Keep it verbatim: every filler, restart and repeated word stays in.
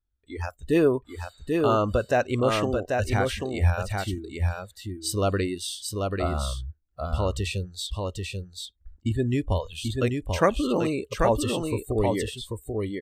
you have to do, you have to do. Um, but that emotional, um, but that emotional you have attachment to, that you have to celebrities, celebrities, um, uh, politicians, politicians, even new politicians. Even like new politicians. Trump was only like Trump was only for four years. For four years.